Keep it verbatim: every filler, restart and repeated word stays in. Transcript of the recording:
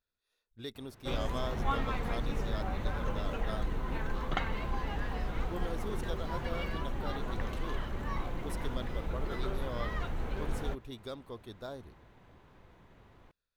لیکن اس کی آواز نمک کھانے سے آدمی نظردار ڈال وہ محسوس کر رہا تھا کہ نقارے کی ہمچور اس کے من پر پڑ رہی ہے اور ان سے اٹھی غم کو کے دائرے